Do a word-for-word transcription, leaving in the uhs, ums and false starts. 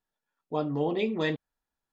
One morning when